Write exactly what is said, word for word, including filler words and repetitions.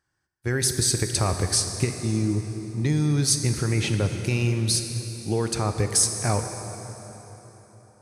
Very specific topics. Get you news, information about the games, lore topics out